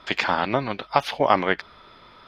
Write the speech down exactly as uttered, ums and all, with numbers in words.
Afrikanern und Afroamerikanern.